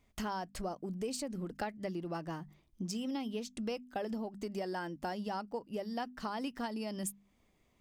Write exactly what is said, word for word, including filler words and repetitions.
ಅರ್ಥ ಅಥ್ವಾ ಉದ್ದೇಶದ್ ಹುಡ್ಕಾಟ್ದಲ್ಲಿರುವಾಗ ಜೀವ್ನ ಎಷ್ಟ್ ಬೇಗ ಕಳ್ದ್ ಹೋಗ್ತಿದ್ಯಲ್ಲ ಅಂತ ಯಾಕೋ ಎಲ್ಲ ಖಾಲಿ ಖಾಲಿ ಅನ್ನಿಸ್ತು.